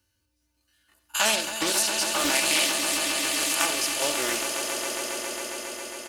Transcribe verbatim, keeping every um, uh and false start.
I had bruises on my hands. I was older.